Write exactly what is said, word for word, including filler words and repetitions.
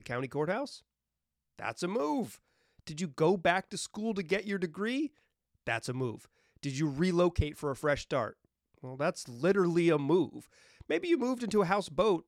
county courthouse? That's a move. Did you go back to school to get your degree? That's a move. Did you relocate for a fresh start? Well, that's literally a move. Maybe you moved into a houseboat